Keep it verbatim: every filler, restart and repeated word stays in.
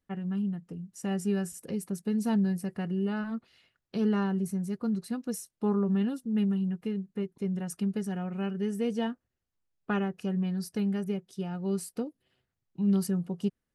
Claro, imagínate. O sea, si vas, estás pensando en sacar la, eh, la licencia de conducción, pues por lo menos me imagino que pe- tendrás que empezar a ahorrar desde ya para que al menos tengas de aquí a agosto, no sé, un poquito.